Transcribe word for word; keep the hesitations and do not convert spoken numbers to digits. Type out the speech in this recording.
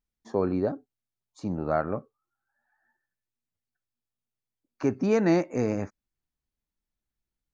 sólida, sin dudarlo, que tiene eh,